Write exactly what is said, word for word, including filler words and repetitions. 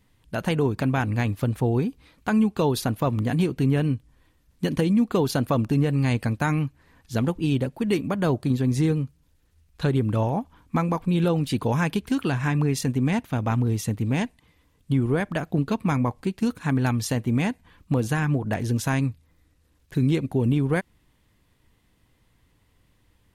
đã thay đổi căn bản ngành phân phối, tăng nhu cầu sản phẩm nhãn hiệu tư nhân. Nhận thấy nhu cầu sản phẩm tư nhân ngày càng tăng, Giám đốc Y đã quyết định bắt đầu kinh doanh riêng. Thời điểm đó, màng bọc ni lông chỉ có hai kích thước là hai mươi xăng-ti-mét và ba mươi xăng-ti-mét. New Rep đã cung cấp màng bọc kích thước hai mươi lăm xăng-ti-mét, mở ra một đại dương xanh. Thử nghiệm của New Rep